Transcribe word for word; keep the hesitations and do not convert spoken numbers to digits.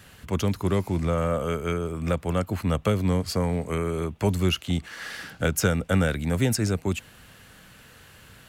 początku roku dla, dla Polaków na pewno są podwyżki cen energii. No więcej zapłaci